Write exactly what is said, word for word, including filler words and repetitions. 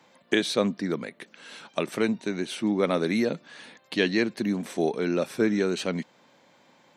es Santi Domecq, al frente de su ganadería, que ayer triunfó en la Feria de San Isidro.